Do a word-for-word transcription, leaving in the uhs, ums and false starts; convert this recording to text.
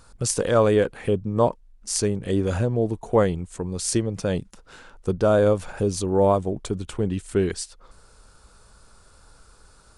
Mister Elliot had not seen either him or the Queen from the seventeenth, the day of his arrival, to the twenty-first.